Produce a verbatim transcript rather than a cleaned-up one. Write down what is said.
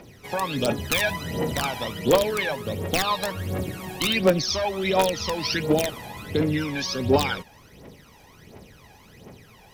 from the dead by the glory of the Father, even so we also should walk in newness of life.